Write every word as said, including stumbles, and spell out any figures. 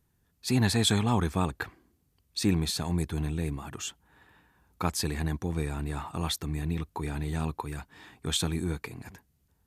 Siinä seisoi Lauri Falk, silmissä omituinen leimahdus. Katseli hänen poveaan ja alastomia nilkkujaan ja jalkoja, joissa oli yökengät.